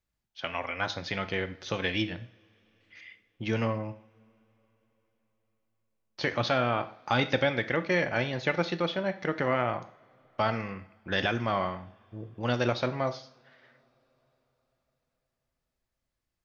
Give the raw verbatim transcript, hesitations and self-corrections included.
O sea, no renacen, sino que sobreviven. Y uno... Sí, o sea, ahí depende. Creo que ahí en ciertas situaciones creo que va, van, el alma, una de las almas,